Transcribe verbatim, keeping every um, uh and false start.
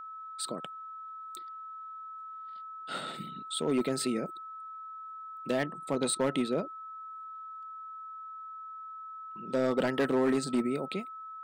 Scott. So you can see here that for the Scott user, the granted role is D B. Okay,